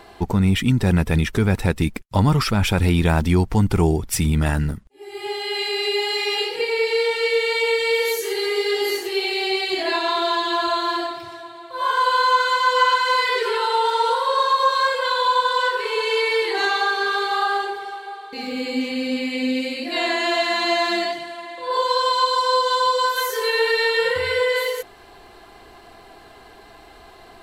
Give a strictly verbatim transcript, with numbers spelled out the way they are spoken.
és interneten is követhetik a marosvásárhelyi rádió pont ro címen.